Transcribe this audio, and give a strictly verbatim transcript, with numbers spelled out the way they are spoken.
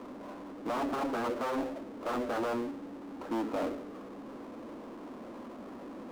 one five one seven three five.